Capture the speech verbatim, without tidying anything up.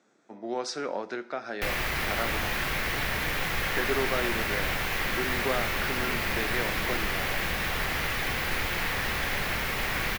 무엇을 얻을까 하여 바라보노? 베드로가 이르되 은과 금은 내게 없거니와